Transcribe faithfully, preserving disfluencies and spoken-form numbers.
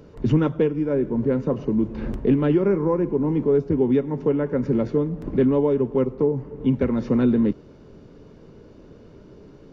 Es una pérdida de confianza absoluta. El mayor error económico de este gobierno fue la cancelación del nuevo Aeropuerto Internacional de México.